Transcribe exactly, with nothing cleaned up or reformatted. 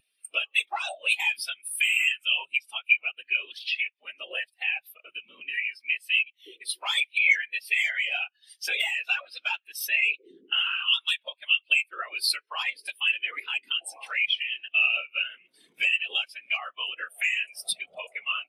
But they probably have some fans. Oh, he's talking about the ghost ship when the left half of the moon is missing. It's right here in this area. So yeah, as I was about to say, uh, on my Pokemon playthrough, I was surprised to find a very high concentration of um, Vanilluxe and Garbodor fans to Pokemon